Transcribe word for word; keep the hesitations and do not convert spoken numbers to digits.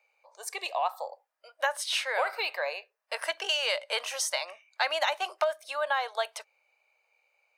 This could be awful. That's true. Or it could be great. It could be interesting. I mean, I think both you and I like to